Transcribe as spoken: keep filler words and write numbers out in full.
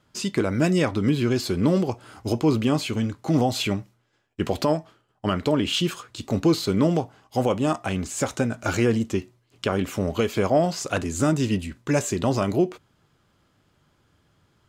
aussi que la manière de mesurer ce nombre repose bien sur une convention. Et pourtant, en même temps, les chiffres qui composent ce nombre renvoient bien à une certaine réalité, car ils font référence à des individus placés dans un groupe